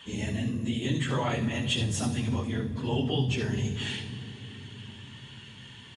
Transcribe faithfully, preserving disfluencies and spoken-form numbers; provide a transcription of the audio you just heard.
And in the intro, I mentioned something about your global journey.